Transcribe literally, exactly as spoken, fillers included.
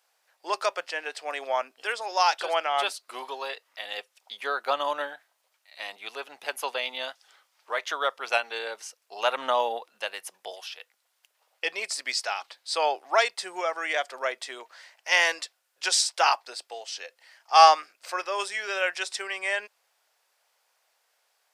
Look up Agenda twenty-one. There's a lot just, going on. Just Google it, and if you're a gun owner and you live in Pennsylvania, write your representatives, let them know that it's bullshit. It needs to be stopped. So write to whoever you have to write to, and just stop this bullshit. Um, for those of you that are just tuning in,